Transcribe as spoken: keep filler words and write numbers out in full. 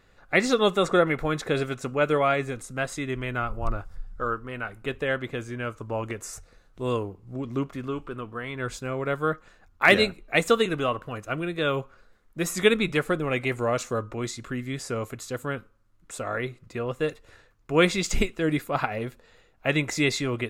I just don't know if they'll score that many points because if it's weather-wise, it's messy. They may not want to, or may not get there because you know if the ball gets a little loop-de-loop in the rain or snow or whatever. I yeah. think I still think it'll be a lot of points. I'm gonna go. This is gonna be different than what I gave Raj for our Boise preview. So if it's different, sorry, deal with it. Boise State thirty-five. I think C S U will get